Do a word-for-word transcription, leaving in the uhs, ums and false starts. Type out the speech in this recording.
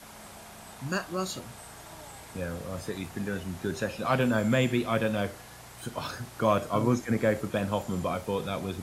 Matt Russell. Yeah, well, I think he's been doing some good sessions. I don't know, maybe, I don't know. Oh, God, I was going to go for Ben Hoffman, but I thought that was